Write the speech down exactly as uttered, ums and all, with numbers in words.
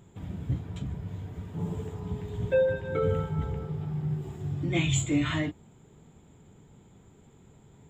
Nächste Halt.